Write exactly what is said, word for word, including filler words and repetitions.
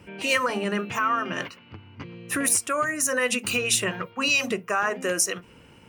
healing, and empowerment. Through stories and education, we aim to guide those